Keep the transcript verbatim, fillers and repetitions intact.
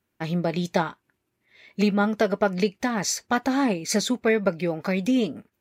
Ahimbalita, limang tagapagligtas patay sa super bagyong Karding.